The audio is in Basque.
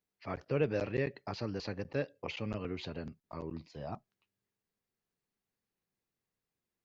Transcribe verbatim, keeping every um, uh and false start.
Faktore berriek azal dezakete ozono geruzaren ahultzea?